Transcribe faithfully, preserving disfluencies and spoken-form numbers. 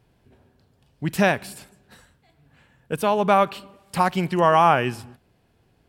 We text. It's all about talking through our eyes.